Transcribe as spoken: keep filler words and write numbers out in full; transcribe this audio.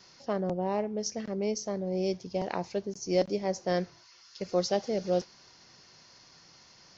فناور مثل همه صنایع دیگر افراد زیادی هستند که فرصت ابراز